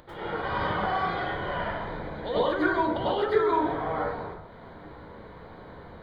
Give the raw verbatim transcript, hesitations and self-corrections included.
Pull it through, pull it through.